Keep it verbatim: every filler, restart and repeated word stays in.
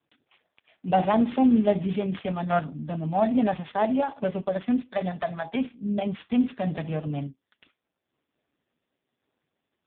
Basant-se en l'exigència menor de memòria necessària, les operacions prenien tanmateix menys temps que anteriorment.